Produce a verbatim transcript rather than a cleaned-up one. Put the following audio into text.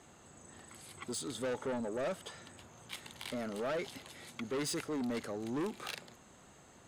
This is Velcro on the left and right. You basically make a loop